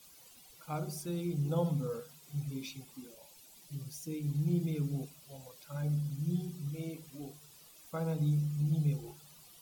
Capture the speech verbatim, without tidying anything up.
How to say number in Haitian Creole? You will say numéro. One more time, numéro. Finally, numéro.